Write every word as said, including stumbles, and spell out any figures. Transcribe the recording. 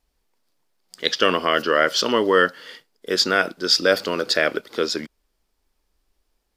external hard drive, somewhere where it's not just left on the tablet, because if